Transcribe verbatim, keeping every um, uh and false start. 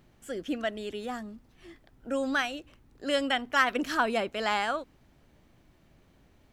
สื่อพิมพ์วันนี้หรือยังรู้ไหมเรื่องดันกลายเป็นข่าวใหญ่ไปแล้ว